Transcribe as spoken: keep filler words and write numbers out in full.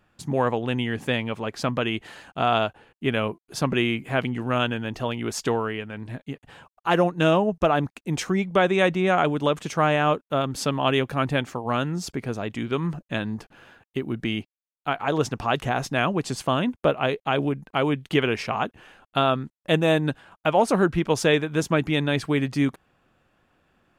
It's more of a linear thing of like somebody, uh, you know, somebody having you run and then telling you a story. And then I don't know, but I'm intrigued by the idea. I would love to try out um, some audio content for runs because I do them, and it would be, I, I listen to podcasts now, which is fine, but I, I would, I would give it a shot. Um, and then I've also heard people say that this might be a nice way to do